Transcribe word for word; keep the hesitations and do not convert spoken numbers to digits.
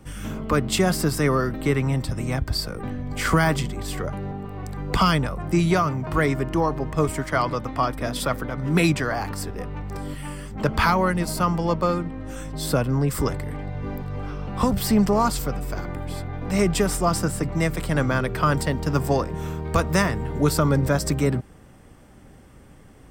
But just as they were getting into the episode, tragedy struck. Pino, the young, brave, adorable poster child of the podcast, suffered a major accident. The power in his humble abode suddenly flickered. Hope seemed lost for the Fappers. They had just lost a significant amount of content to the void. But then, with some investigative